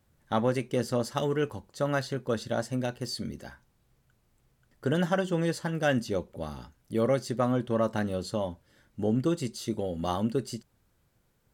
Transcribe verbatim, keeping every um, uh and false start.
아버지께서 사울을 걱정하실 것이라 생각했습니다. 그는 하루 종일 산간 지역과 여러 지방을 돌아다녀서 몸도 지치고 마음도 지치고